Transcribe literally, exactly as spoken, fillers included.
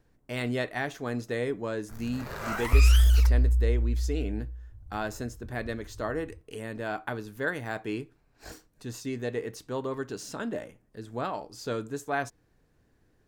And yet Ash Wednesday was the, the biggest attendance day we've seen uh, since the pandemic started. And uh, I was very happy to see that it spilled over to Sunday as well. So this last